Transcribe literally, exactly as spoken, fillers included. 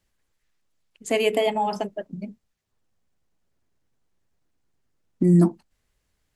¿Qué serie te ha llamado bastante la atención? No.